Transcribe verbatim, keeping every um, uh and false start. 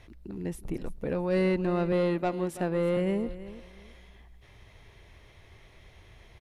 un estilo. Pero bueno, a ver, vamos a ver.